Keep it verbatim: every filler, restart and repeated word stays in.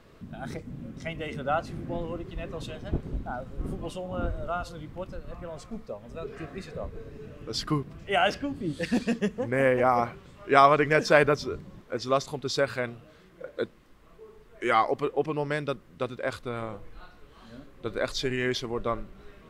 Nou, ge geen degradatievoetbal hoorde ik je net al zeggen. Nou, Voetbal Zone, razende reporter, heb je al een scoop dan? Want welke club is het dan? Een scoop? Ja, een scoopie. Nee, ja. Ja, wat ik net zei, dat is, het is lastig om te zeggen. En het, ja, op, op het moment dat, dat, het echt, uh, dat het echt serieuzer wordt, dan,